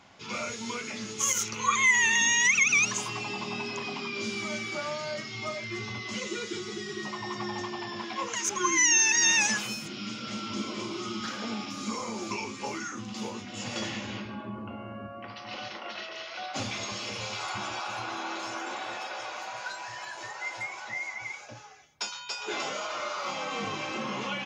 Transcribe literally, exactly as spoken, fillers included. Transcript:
My money. Squeeze! Bye-bye, money. Squeeze! Now the iron punch.